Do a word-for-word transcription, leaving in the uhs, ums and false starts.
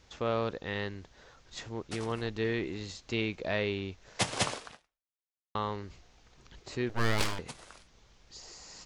world, and what you want to do is dig a um two by